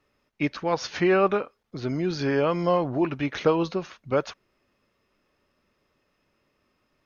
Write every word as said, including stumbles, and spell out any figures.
It was feared the museum would be closed, but